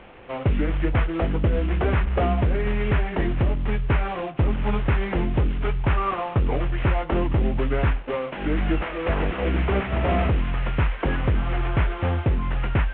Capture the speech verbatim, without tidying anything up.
Shake your body like a belly dancer. Hey, hey, drop it down. Just wanna see you touch the ground. Don't be shy, girl, go bonanza. Shake your body like a belly dancer.